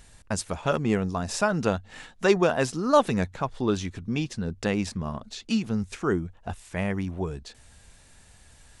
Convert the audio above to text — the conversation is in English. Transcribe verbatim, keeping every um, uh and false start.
As for Hermia and Lysander, they were as loving a couple as you could meet in a day's march, even through a fairy wood.